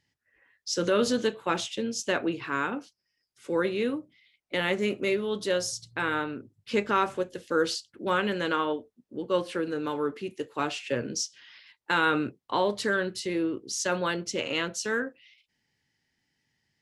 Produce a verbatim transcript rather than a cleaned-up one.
So those are the questions that we have for you. And I think maybe we'll just um, kick off with the first one, and then I'll we'll go through them. I'll repeat the questions. Um, I'll turn to someone to answer.